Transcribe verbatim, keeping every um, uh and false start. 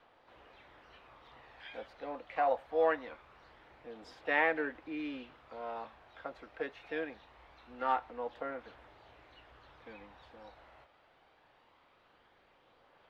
That's going to California in standard E uh, concert pitch tuning, not an alternative tuning. So.